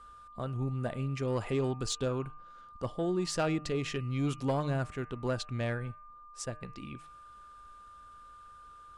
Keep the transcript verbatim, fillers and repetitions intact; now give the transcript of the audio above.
on whom the angel hail bestowed, the holy salutation used long after to blessed Mary, second Eve.